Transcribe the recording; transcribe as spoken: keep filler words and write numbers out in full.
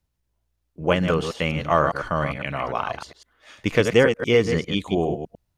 when those things are occurring in our lives. Because there is an equal